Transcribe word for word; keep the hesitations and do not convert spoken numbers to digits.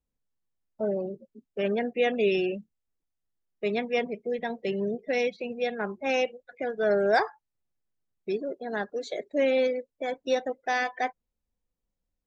Ừ. Về nhân viên thì về nhân viên thì tôi đang tính thuê sinh viên làm thêm theo giờ á. Ví dụ như là tôi sẽ thuê theo chia theo ca ca